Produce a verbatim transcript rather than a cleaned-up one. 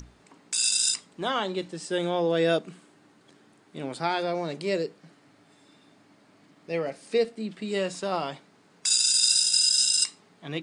Now I can get this thing all the way up, you know, as high as I want to get it. They were at fifty P S I.